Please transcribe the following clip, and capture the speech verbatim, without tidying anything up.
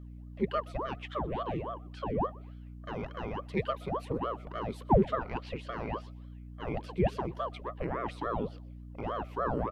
pick up some extra weight. I, I, I take up some sort of uh, spiritual exercise. I to do something to repair ourselves. Yeah, for